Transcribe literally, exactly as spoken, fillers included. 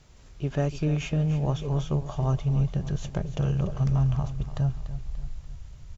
Evacuation was also coordinated to spread the load among hospitals.